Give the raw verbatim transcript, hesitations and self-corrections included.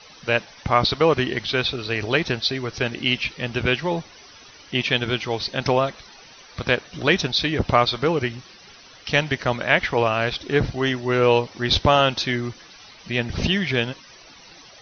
that possibility exists as a latency within each individual, each individual's intellect, but that latency of possibility can become actualized if we will respond to the infusion